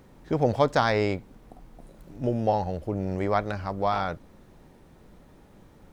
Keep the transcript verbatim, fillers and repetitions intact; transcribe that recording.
คือผมเข้าใจมุมมองของคุณวิวัฒน์นะครับว่า